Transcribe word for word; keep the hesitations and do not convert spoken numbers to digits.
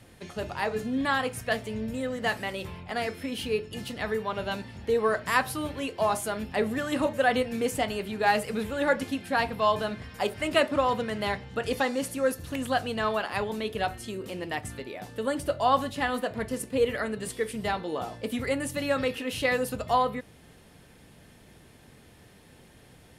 The clip. I was not expecting nearly that many, and I appreciate each and every one of them. They were absolutely awesome. I really hope that I didn't miss any of you guys. It was really hard to keep track of all of them. I think I put all of them in there, but if I missed yours, please let me know and I will make it up to you in the next video. The links to all of the channels that participated are in the description down below. If you were in this video, make sure to share this with all of your